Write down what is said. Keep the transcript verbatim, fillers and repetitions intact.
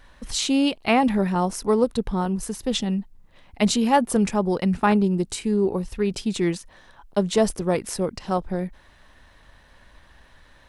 She and her house were looked upon with suspicion, and she had some trouble in finding the two or three teachers of just the right sort to help her.